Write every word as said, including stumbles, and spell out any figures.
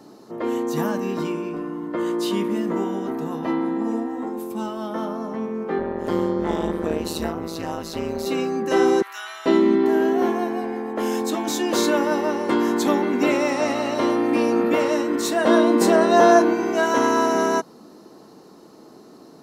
假的意欺骗我都无妨，我会像小星星的等待，从施舍，从怜悯变成真爱。